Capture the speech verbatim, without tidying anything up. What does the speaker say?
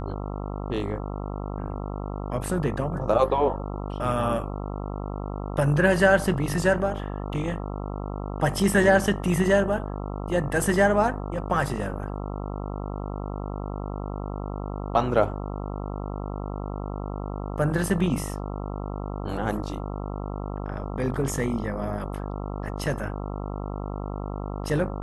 ठीक है। ऑप्शन देता हूँ मैं। बताओ तो। पंद्रह हजार से बीस हजार बार, ठीक है, पच्चीस हजार से तीस हजार बार, या दस हजार बार, या पांच हजार बार। पंद्रह। पंद्रह से बीस। हाँ जी। बिल्कुल सही जवाब। अच्छा था। चलो